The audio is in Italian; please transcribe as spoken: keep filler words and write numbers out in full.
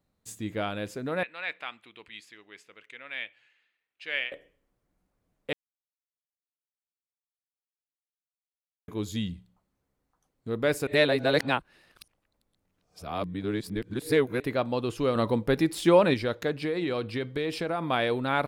Nel senso, non, è, non è tanto utopistico questa, perché non è, cioè è così, dovrebbe essere della Idalena Sabito a modo suo è una competizione, dice H J, oggi è becera ma è un'arte